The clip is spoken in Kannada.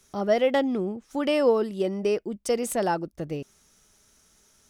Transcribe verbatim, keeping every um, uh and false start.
ಅವೆರಡನ್ನೂ ಫುಡೇಒಲ್ ಎಂದೇ ಉಚ್ಚರಿಸಲಾಗುತ್ತದೆ